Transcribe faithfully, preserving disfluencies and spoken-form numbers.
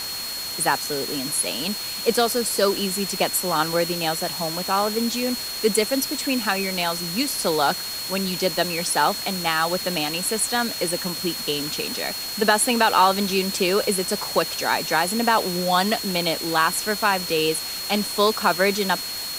is absolutely insane. It's also so easy to get salon-worthy nails at home with Olive and June. The difference between how your nails used to look when you did them yourself and now with the Mani system is a complete game changer. The best thing about Olive and June too is it's a quick dry. Dries in about one minute, lasts for five days, and full coverage in up